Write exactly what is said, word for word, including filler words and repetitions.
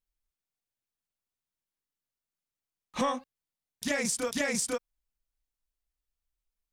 Huh? Gangsta, gangsta.